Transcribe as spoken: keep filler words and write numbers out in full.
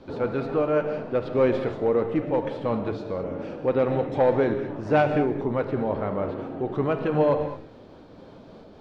دست داره، دستگاه استخباراتی پاکستان دست داره و در مقابل ضعف حکومت ما هم است. حکومت ما